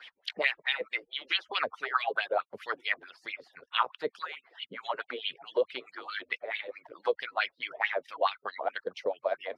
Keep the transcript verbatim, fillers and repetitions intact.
And, and you just want to clear all that up before the end of the season. Optically, you want to be looking good and looking like you have the locker room under control by the end